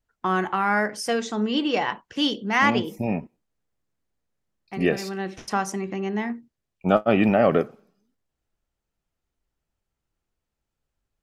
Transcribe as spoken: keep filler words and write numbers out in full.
on our social media. Pete, Maddie. Mm-hmm. Anybody yes. want to toss anything in there? No, you nailed it.